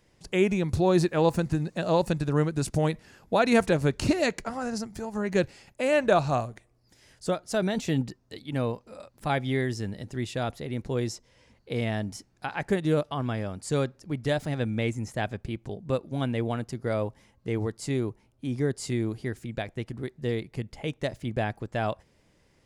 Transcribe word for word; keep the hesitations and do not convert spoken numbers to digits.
eighty employees at Elephant in, Elephant in the Room at this point. Why do you have to have a kick? Oh, that doesn't feel very good. And a hug. So, so I mentioned, you know, uh, five years and, and three shops, eighty employees, and I, I couldn't do it on my own. So it, we definitely have an amazing staff of people. But one, they wanted to grow. They were two, eager to hear feedback. They could re- they could take that feedback without